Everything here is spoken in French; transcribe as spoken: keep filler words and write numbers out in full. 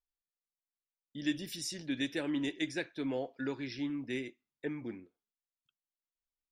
Il est difficile de déterminer exactement l'origine des Mbun.